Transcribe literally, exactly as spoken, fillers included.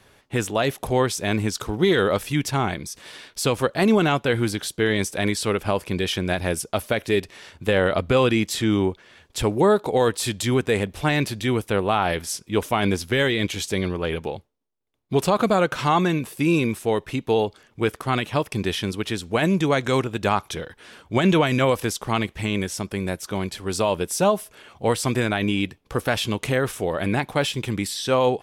his life course and his career a few times. So for anyone out there who's experienced any sort of health condition that has affected their ability to to work or to do what they had planned to do with their lives, you'll find this very interesting and relatable. We'll talk about a common theme for people with chronic health conditions, which is, when do I go to the doctor? When do I know if this chronic pain is something that's going to resolve itself or something that I need professional care for? And that question can be so